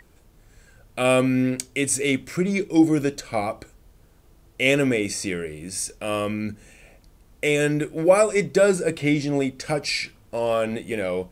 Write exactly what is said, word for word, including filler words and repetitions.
Um, it's a pretty over-the-top anime series, um, and while it does occasionally touch on, you know,